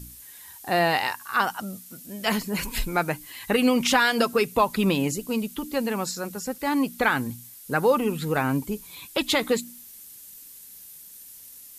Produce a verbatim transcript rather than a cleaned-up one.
eh, a, vabbè, rinunciando a quei pochi mesi, quindi tutti andremo a sessantasette anni tranne lavori usuranti, e c'è questo